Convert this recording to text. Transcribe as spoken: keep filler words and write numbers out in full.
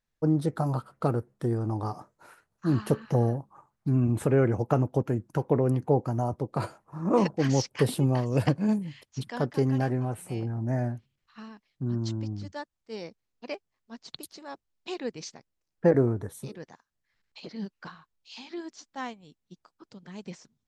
にじかんがかかるっていうのが、うん、ちょっあと、うん、それより他のこと、ところに行こうかなとか あ、思って確かにしまうき時っかけに間かかりなりますますね。よね。はい。うマチュピチュん、だって、あれマチュピチュはペルーでしたっけ？ペルーです。ペルーだ。ペルーか。ペルー自体に行くことないです